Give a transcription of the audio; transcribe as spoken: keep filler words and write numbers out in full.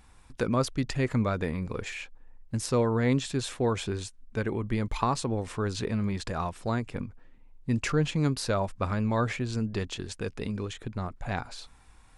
that must be taken by the English, and so arranged his forces that it would be impossible for his enemies to outflank him, entrenching himself behind marshes and ditches that the English could not pass.